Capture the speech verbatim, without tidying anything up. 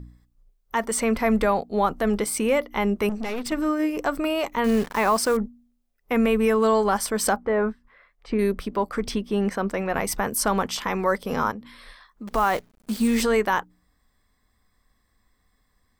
at the same time don't want them to see it and think negatively of me. And I also am maybe a little less receptive to people critiquing something that I spent so much time working on. But usually that